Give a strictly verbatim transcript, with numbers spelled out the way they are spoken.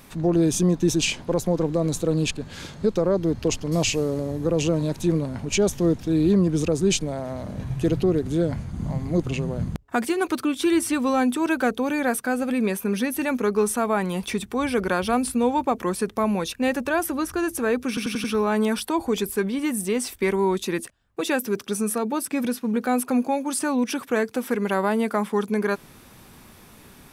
более семи тысяч просмотров данной странички. Это радует то, что наши горожане активно участвуют, и им не безразлична территория, где мы проживаем. Активно подключились и волонтеры, которые рассказывали местным жителям про голосование. Чуть позже горожан снова попросят помочь. На этот раз высказать свои пожелания, что хочется видеть здесь в первую очередь. Участвует Краснослободский в республиканском конкурсе лучших проектов формирования комфортной городской